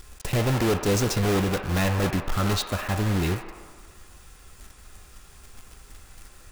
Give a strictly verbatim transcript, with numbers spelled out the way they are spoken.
heaven be a desert in order that man may be punished for having lived?